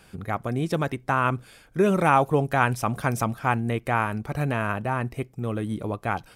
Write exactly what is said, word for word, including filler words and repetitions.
ครับวันนี้จะมาติดตามเรื่องราวโครงการสำคัญสำคัญในการพัฒนาด้านเทคโนโลยีอวกาศ